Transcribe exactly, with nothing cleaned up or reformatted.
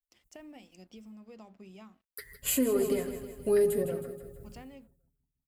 在每一个地方的味道不一样。是有一点，我也觉得。我在那